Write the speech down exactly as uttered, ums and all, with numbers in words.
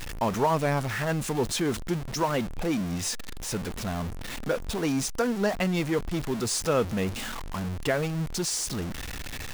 "I'd rather have a handful or two of good dried peas," said the clown. "But please don't let any of your people disturb me. I'm going to sleep."